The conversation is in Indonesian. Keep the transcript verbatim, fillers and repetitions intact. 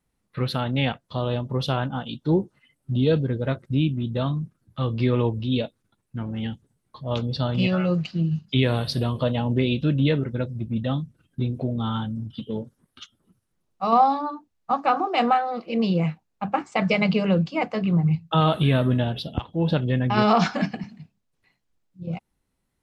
perusahaannya ya. Kalau yang perusahaan A itu dia bergerak di bidang eh, geologi ya namanya. Kalau misalnya Geologi. iya, sedangkan yang B itu dia bergerak di bidang lingkungan gitu. Oh, oh kamu memang ini ya, apa sarjana geologi atau gimana? Ah iya benar, aku sarjana geologi. Oh, iya.